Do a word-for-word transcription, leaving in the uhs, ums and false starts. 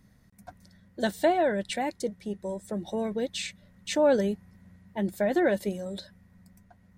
The fair attracted people from Horwich, Chorley and further afield.